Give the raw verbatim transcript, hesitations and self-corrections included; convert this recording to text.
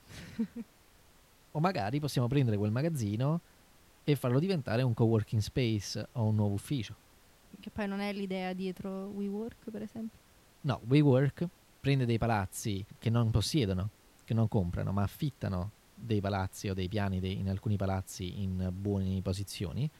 O magari possiamo prendere quel magazzino e farlo diventare un coworking space o un nuovo ufficio. Che poi non è l'idea dietro WeWork, per esempio? No, WeWork prende dei palazzi che non possiedono, che non comprano, ma affittano dei palazzi o dei piani dei, in alcuni palazzi in buone posizioni